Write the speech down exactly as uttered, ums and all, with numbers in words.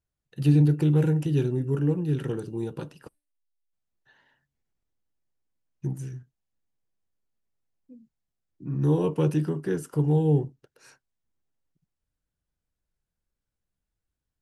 Yo siento que el barranquillero es muy burlón y el rolo es muy apático. Entonces, no, apático que es como,